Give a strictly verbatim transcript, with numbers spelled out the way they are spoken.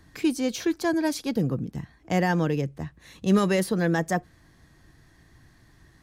퀴즈에 출전을 하시게 된 겁니다. 에라 모르겠다. 이모부의 손을 맞잡고